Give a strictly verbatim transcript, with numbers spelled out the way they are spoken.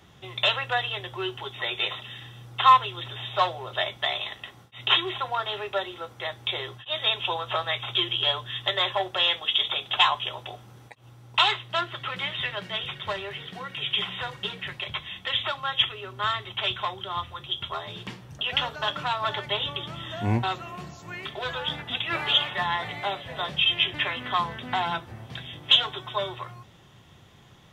Everybody in the group would say this. Tommy was the soul of that band. He was the one everybody looked up to. His influence on that studio and that whole band was just incalculable. As both a producer and a bass player, his work is just so intricate. There's so much for your mind to take hold of when he played. You're talking about Cry Like a Baby. Mm-hmm. Um, well, there's an obscure B-side of the Choo Choo Train called um, Fields of Clover.